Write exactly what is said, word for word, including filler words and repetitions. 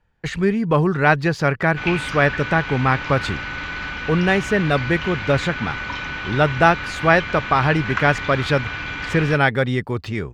कश्मीरी बहुल राज्य सरकारको स्वायत्तताको मागपछि उन्नाइस सय नब्बेको दशकमा लद्दाख स्वायत्त पाहाडी विकास परिषद सिर्जना गरिएको थियो।